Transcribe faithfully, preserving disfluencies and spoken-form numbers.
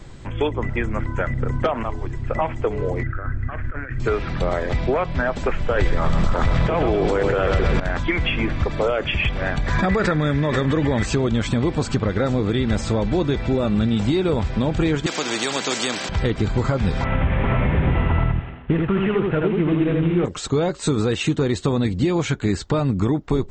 создан бизнес-центр. Там находится автомойка, автомастерская, платная автостоянка, столовая дачная, химчистка, прачечная. Об этом и многом другом в сегодняшнем выпуске программы «Время свободы. План на неделю». Но прежде подведем итоги этих выходных. Из ключевых событий выделяем нью-йоркскую акцию в защиту арестованных девушек и испан группы